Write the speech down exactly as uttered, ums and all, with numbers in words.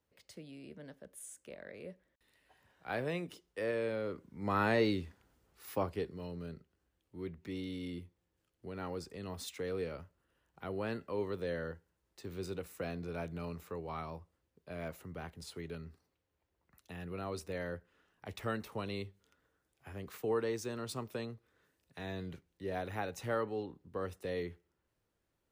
to you, even if it's scary? I think uh, my fuck it moment would be when I was in Australia. I went over there to visit a friend that I'd known for a while uh, from back in Sweden. And when I was there, I turned twenty, I think four days in or something. And yeah, I'd had a terrible birthday.